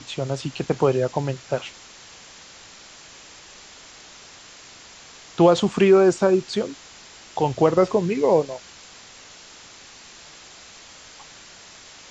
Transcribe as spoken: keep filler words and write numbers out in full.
así que te podría comentar. ¿Tú has sufrido de esta adicción? ¿Concuerdas conmigo o no?